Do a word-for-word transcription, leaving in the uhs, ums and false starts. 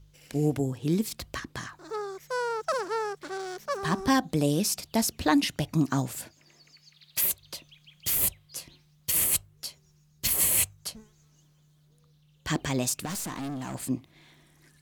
Bobo hilft Papa. Papa bläst das Planschbecken auf. Pft, pft, pft, pft. Papa lässt Wasser einlaufen.